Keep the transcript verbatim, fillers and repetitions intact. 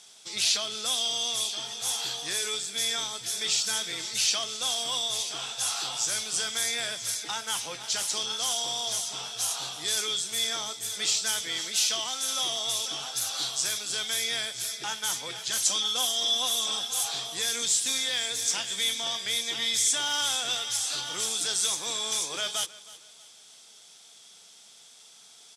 ایشالله یه روز میاد میشنویم ایشالله زمزمه انا حجت الله یه روز میاد میشنویم ایشالله زمزمه انا حجت الله یه روز توی تقویم ها می نویسد روز ظهور